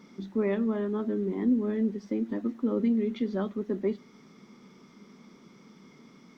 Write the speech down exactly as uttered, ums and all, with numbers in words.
square while another man wearing the same type of clothing reaches out with a baseball